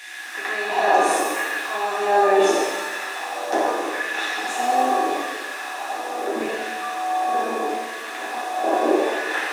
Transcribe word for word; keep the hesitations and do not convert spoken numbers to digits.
the greenhouse, all the others.